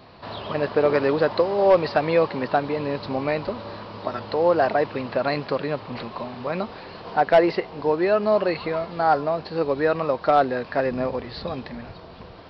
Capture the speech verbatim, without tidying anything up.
Bueno, espero que les guste a todos mis amigos que me están viendo en estos momentos, para toda la red por internet en torrino punto com. Bueno, acá dice gobierno regional, ¿no? Este es el gobierno local de acá de Nuevo Horizonte, mira.